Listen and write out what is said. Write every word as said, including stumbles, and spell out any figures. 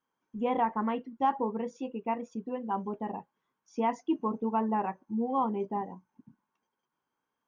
Gerrak amaituta pobreziak ekarri zituen kanpotarrak, zehazki portugaldarrak, muga honetara.